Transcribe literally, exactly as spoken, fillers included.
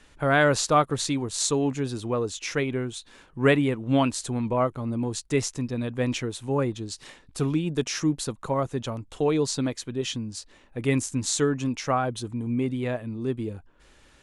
Her aristocracy were soldiers as well as traders, ready at once to embark on the most distant and adventurous voyages, to lead the troops of Carthage on toilsome expeditions against insurgent tribes of Numidia and Libya.